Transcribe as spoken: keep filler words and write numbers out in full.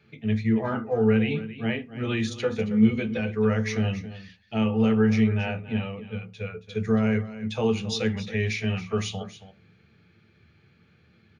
And if you aren't already, right, really start to move it that direction, uh, leveraging that, you know, uh, to, to drive intelligent segmentation and personal